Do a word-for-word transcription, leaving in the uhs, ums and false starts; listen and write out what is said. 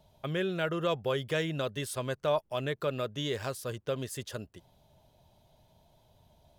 ତାମିଲନାଡୁର ବୈଗାଇ ନଦୀ ସମେତ ଅନେକ ନଦୀ ଏହା ସହିତ ମିଶିଛନ୍ତି ।